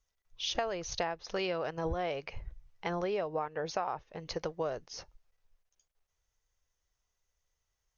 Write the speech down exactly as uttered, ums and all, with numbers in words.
Shelley stabs Leo in the leg, and Leo wanders off into the woods.